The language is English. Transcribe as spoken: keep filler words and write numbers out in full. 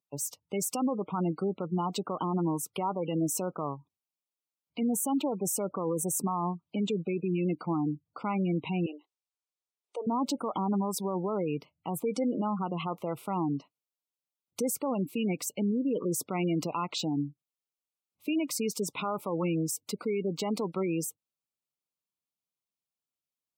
First, they stumbled upon a group of magical animals gathered in a circle. In the center of the circle was a small, injured baby unicorn, crying in pain. The magical animals were worried, as they didn't know how to help their friend. Disco and Phoenix immediately sprang into action. Phoenix used his powerful wings to create a gentle breeze